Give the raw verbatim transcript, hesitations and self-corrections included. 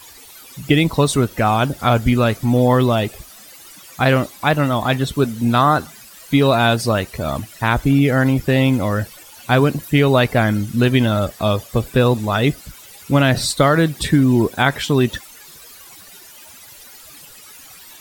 getting closer with God, I would be like more like, I don't, I don't know. I just would not feel as like um, happy or anything, or I wouldn't feel like I'm living a, a fulfilled life. When I started to actually, t-